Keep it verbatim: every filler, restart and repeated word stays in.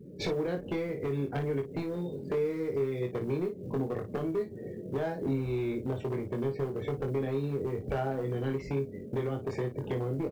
asegurar que el año lectivo se eh, termine como corresponde, ¿ya? Y la Superintendencia de Educación también ahí eh, está en análisis de los antecedentes que hemos enviado.